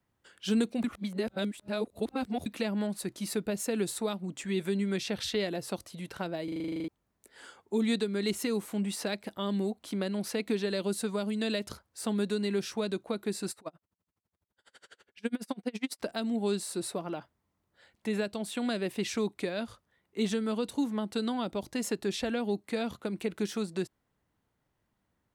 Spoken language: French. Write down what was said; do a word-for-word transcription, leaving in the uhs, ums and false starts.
Je ne comprends pas clairement ce qui se passait le soir où tu es venu me chercher à la sortie du travail. Au lieu de me laisser au fond du sac un mot qui m'annonçait que j'allais recevoir une lettre sans me donner le choix de quoi que ce soit. Je me sentais juste amoureuse ce soir-là. Tes attentions m'avaient fait chaud au cœur, et je me retrouve maintenant à porter cette chaleur au cœur comme quelque chose de...